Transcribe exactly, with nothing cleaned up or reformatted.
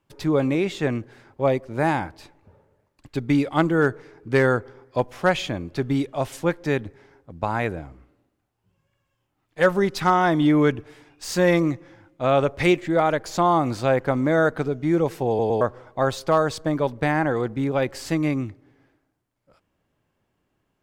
to a nation like that, to be under their oppression, to be afflicted by them. Every time you would sing uh, the patriotic songs like America the Beautiful or Our Star-Spangled Banner, it would be like singing